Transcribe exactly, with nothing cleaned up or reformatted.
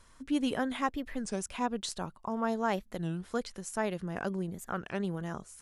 Be the unhappy Princess Cabbage Stalk all my life than inflict the sight of my ugliness on anyone else.